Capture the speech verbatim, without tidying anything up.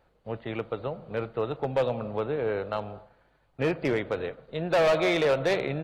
மூச்சு இழுப்பதும் நிறுத்துவது கும்பகம் என்பது நாம் நிறுத்தி வைப்பது. இந்த வகையிலே வந்து